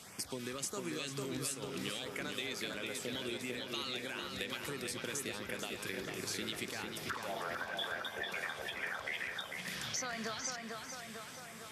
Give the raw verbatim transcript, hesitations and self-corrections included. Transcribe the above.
Rispondeva sto vivendo un sogno, è canadese, era il suo modo di dire palla grande, ma credo si presti anche ad altri significati.